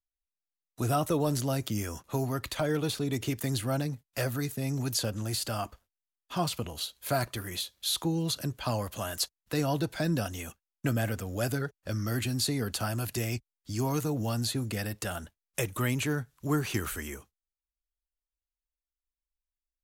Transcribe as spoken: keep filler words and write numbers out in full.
Without the ones like you, who work tirelessly to keep things running, everything would suddenly stop. Hospitals, factories, schools, and power plants, they all depend on you. No matter the weather, emergency, or time of day, you're the ones who get it done. At Grainger, we're here for you.